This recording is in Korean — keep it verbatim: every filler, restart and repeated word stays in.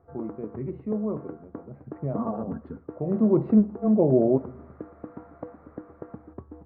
볼 때 되게 쉬워 보였거든요. 저는 그냥 아, 뭐 공두고 치는 거고